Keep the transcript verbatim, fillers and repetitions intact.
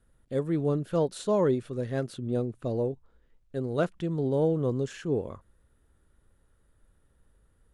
Everyone felt sorry for the handsome young fellow and left him alone on the shore.